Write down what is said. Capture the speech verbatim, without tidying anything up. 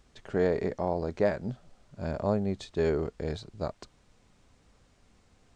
to create it all again, uh, all you need to do is that